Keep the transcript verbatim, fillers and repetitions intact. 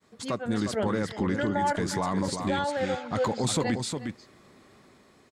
Ostatnili z poriadku liturgickej slávnosti ako osoby